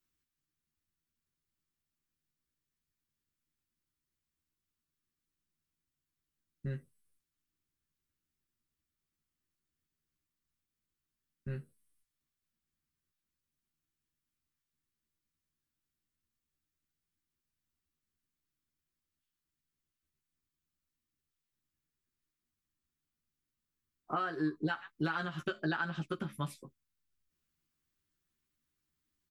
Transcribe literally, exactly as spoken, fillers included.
مم. مم. اه لا لا انا حط... لا انا حطيتها في مصفى.